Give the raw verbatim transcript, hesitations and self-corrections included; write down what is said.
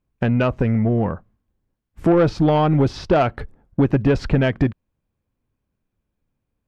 and nothing more. Forest Lawn was stuck with a disconnected